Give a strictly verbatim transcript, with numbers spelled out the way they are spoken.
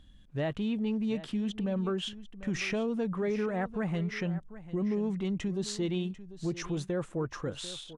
That evening the accused members, to show the greater apprehension, removed into the city, which was their fortress.